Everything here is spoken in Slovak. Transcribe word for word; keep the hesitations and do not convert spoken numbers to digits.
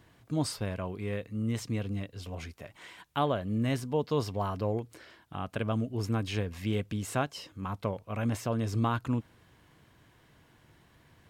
atmosférou je nesmierne zložité. Ale Nesbo to zvládol a treba mu uznať, že vie písať, má to remeselne zmáknuté.